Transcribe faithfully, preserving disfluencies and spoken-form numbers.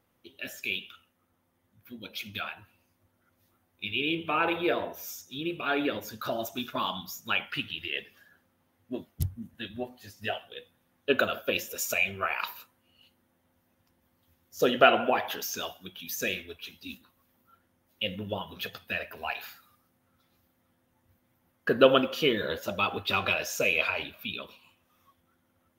escape for what you've done. And anybody else, anybody else who caused me problems like Piggy did, well, the wolf just dealt with, they're going to face the same wrath. So you better watch yourself, what you say and what you do, and move on with your pathetic life. Because no one cares about what y'all got to say or how you feel.